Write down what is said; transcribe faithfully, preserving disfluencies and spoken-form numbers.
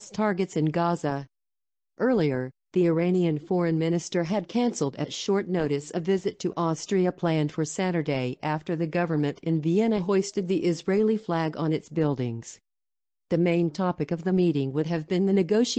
targets in Gaza. Earlier, the Iranian foreign minister had cancelled at short notice a visit to Austria planned for Saturday after the government in Vienna hoisted the Israeli flag on its buildings. The main topic of the meeting would have been the negotiations